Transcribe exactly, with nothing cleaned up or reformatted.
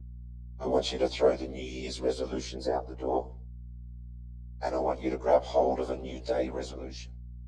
I want you to throw the New Year's resolutions out the door. And I want you to grab hold of a new day resolution.